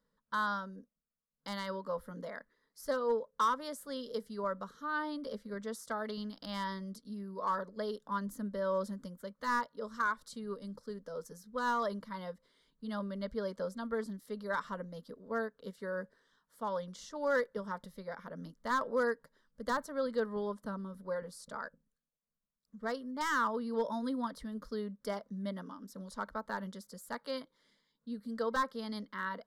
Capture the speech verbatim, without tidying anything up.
Um, and I will go from there. So obviously, if you are behind, if you're just starting and you are late on some bills and things like that, you'll have to include those as well and kind of, you know, manipulate those numbers and figure out how to make it work. If you're falling short, you'll have to figure out how to make that work. But that's a really good rule of thumb of where to start. Right now, you will only want to include debt minimums, and we'll talk about that in just a second. You can go back in and add